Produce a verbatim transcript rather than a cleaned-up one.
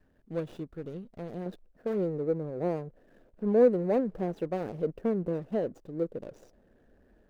Was she pretty? I asked, hurrying the women along, for more than one passer-by had turned their heads to look at us.